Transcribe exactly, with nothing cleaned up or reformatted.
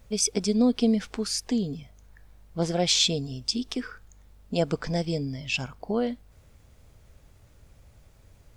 казались одинокими в пустыне. Возвращение диких, необыкновенное жаркое.